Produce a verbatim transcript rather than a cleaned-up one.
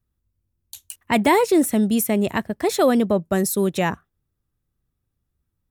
A dajin Sambisa ne aka kashe wani babban soja.